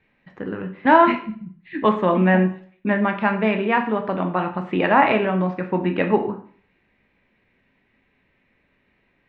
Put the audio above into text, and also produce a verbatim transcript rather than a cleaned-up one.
eller ja. och så, men, men man kan välja att låta dem bara passera eller om de ska få bygga bo.